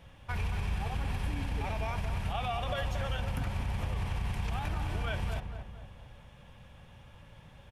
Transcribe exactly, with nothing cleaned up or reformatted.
Araba. Abi arabayı çıkarın.